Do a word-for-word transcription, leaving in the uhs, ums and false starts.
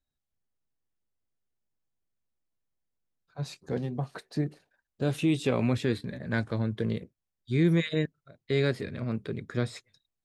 確かに、バックトゥザフューチャー面白いですね。なんか本当に、有名な映画ですよね。本当にクラシック。